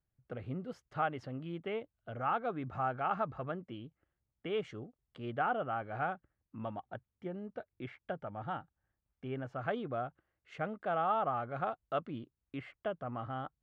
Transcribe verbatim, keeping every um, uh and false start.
तत्र हिन्दुस्थानिसङ्गीते रागविभागाः भवन्ति तेषु केदाररागः मम अत्यन्त इष्टतमः तेन सहैव शङ्करारागः अपि इष्टतमः